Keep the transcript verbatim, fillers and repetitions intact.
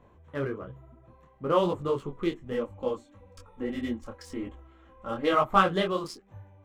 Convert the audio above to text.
everybody. But all of those who quit, they of course, they didn't succeed. Uh, here are five levels